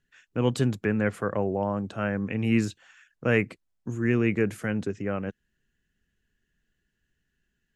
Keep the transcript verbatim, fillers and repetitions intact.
Middleton's been there for a long time, and he's like really good friends with Giannis.